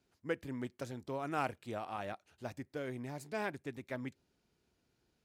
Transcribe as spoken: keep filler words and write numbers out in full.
metrin mittaisen tuo anarkia-A ja lähti töihin, niin hän se nähnyt tietenkään mit-